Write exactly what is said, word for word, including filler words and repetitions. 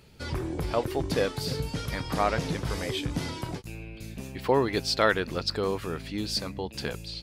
helpful tips, and product information. Before we get started, let's go over a few simple tips.